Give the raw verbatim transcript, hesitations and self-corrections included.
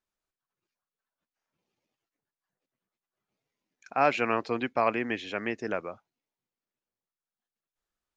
Ah, j'en ai entendu parler, mais j'ai jamais été là-bas.